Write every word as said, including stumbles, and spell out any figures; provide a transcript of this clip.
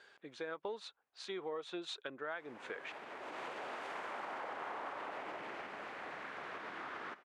Examples: seahorses and dragonfish.